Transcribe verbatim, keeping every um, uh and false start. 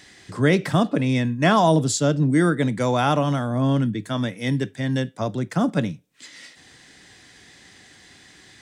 great company. And now all of a sudden we were going to go out on our own and become an independent public company.